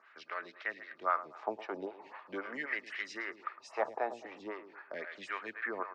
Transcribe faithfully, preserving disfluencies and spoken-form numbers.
dans lesquels ils doivent fonctionner, de mieux maîtriser certains sujets euh, qu'ils auraient pu